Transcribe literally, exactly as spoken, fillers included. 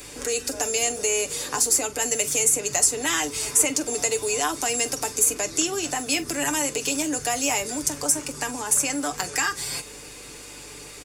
Proyectos también de asociado al plan de emergencia habitacional, centro comunitario de cuidados, pavimento participativo y también programas de pequeñas localidades. Muchas cosas que estamos haciendo acá.